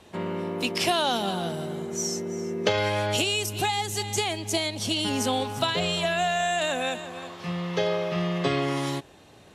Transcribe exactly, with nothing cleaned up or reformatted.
Because he's president and he's on fire.